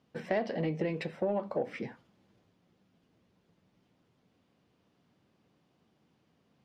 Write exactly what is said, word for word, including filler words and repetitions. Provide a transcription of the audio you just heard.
Te fet en ik drink te folle kofje.